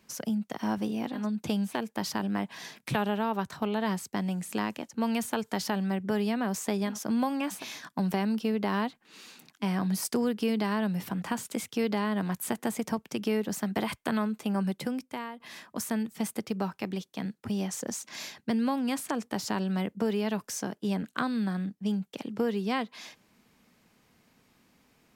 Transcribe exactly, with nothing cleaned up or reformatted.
Så inte överge det. Någonting psaltarpsalmer klarar av att hålla det här spänningsläget. Många psaltarpsalmer börjar med att säga så många om vem Gud är. Om hur stor Gud är, om hur fantastisk Gud är, om att sätta sitt hopp till Gud och sen berätta någonting om hur tungt det är och sen fäster tillbaka blicken på Jesus. Men många psaltarpsalmer börjar också i en annan vinkel, börjar